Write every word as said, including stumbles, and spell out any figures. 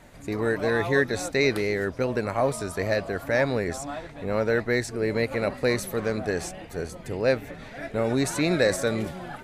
They were they were here to stay. They were building houses. They had their families. You know, they're basically making a place for them to to, to live. You know, we've seen this, and